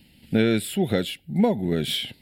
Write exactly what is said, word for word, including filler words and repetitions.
Słuchać mogłeś.